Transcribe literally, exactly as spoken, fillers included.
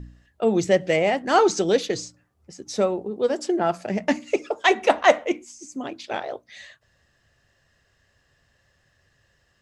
Oh, was that bad? No, it was delicious. I said, so, well, that's enough. I, I, oh my God, this is my child.